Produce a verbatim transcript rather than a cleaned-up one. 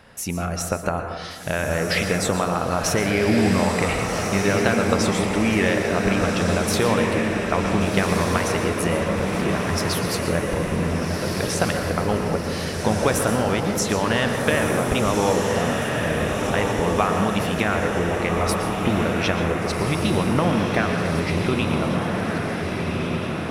Sì, ma è stata eh, è uscita insomma la, la serie uno che in realtà è andata a sostituire la prima generazione, che alcuni chiamano ormai serie zero, anche se sul sito Apple è andata diversamente, ma comunque con questa nuova edizione per la prima volta Apple va a modificare quella che è la struttura, diciamo, del dispositivo, non cambiano i cinturini, ma